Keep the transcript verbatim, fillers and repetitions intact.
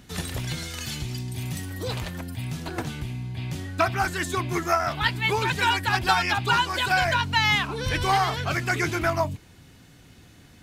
Ta place est sur le boulevard. Bouge tes écrans de l'arrière, tout foncé. Et toi, avec ta gueule de merde.